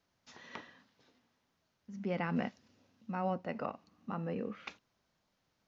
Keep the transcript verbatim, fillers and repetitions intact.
Zbieramy. Mało tego, mamy już